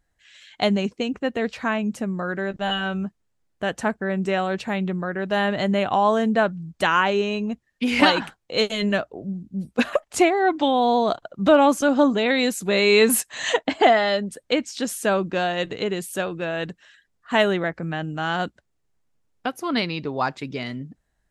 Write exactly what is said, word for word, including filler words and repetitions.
and they think that they're trying to murder them, that Tucker and Dale are trying to murder them, and they all end up dying yeah. like in terrible but also hilarious ways. And it's just so good. It is so good. Highly recommend that. That's one I need to watch again.